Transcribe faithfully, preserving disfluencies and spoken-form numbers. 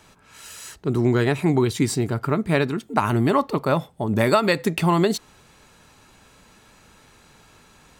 또 누군가에게는 행복일 수 있으니까 그런 배려들을 좀 나누면 어떨까요? 어, 내가 매트 켜놓으면